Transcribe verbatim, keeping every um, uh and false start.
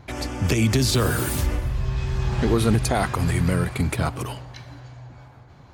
they deserve. It was an attack on the American capital.